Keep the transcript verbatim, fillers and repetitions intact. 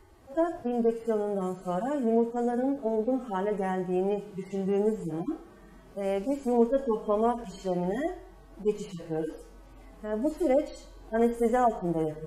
Enjeksiyonundan sonra yumurtaların olgun hale geldiğini düşündüğümüz zaman e, biz yumurta toplama işlemine geçiş yapıyoruz. E, bu süreç anestezi altında yapılıyor.